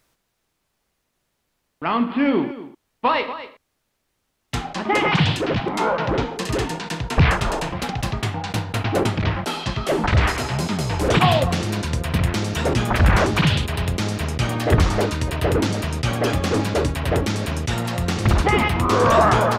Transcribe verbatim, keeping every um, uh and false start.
Round two, fight! Attack! Oh!